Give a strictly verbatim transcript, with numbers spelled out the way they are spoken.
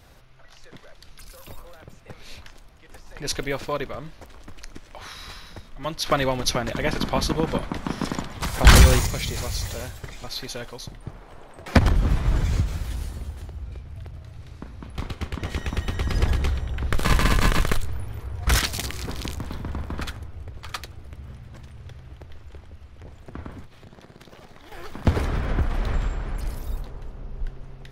This could be a forty bomb. I'm on twenty-one with twenty. I guess it's possible, but I have to really push these last uh, last few circles.